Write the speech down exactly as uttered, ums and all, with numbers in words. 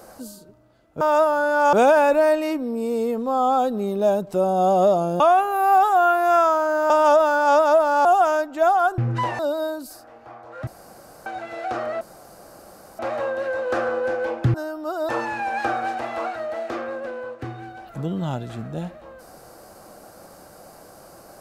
Verelim iman ile tacanız. Bunun haricinde